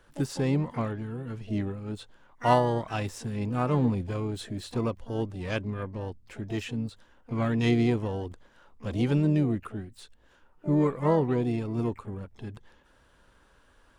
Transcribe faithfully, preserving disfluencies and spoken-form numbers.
the same ardor of heroes, all, I say, not only those who still uphold the admirable traditions of our Navy of old, but even the new recruits, who were already a little corrupted,